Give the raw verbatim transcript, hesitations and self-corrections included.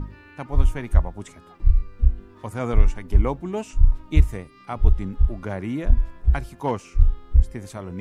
τα ποδοσφαιρικά παπούτσια του. Ο Θεόδωρος Αγγελόπουλος ήρθε από την Ουγγαρία, αρχικώς στη Θεσσαλονίκη,